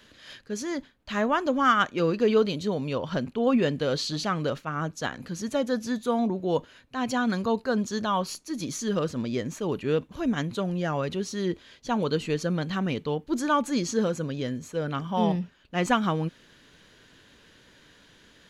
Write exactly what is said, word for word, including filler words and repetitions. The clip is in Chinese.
可是台湾的话有一个优点，就是我们有很多元的时尚的发展，可是在这之中如果大家能够更知道自己适合什么颜色，我觉得会蛮重要的。就是像我的学生们，他们也都不知道自己适合什么颜色，然后来上韩文、嗯